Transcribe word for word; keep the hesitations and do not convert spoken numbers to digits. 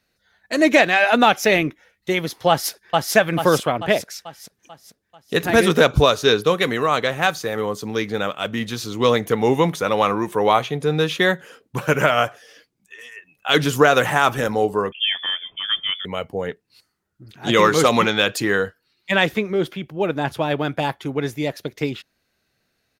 And again, I'm not saying Davis plus plus seven plus, first round plus, picks. Plus, plus, plus, it depends what that plus is. Don't get me wrong. I have Samuel in some leagues, and I'd be just as willing to move him because I don't want to root for Washington this year. But uh, I'd just rather have him over a my point, you know, or someone people, in that tier. And I think most people would, and that's why I went back to what is the expectation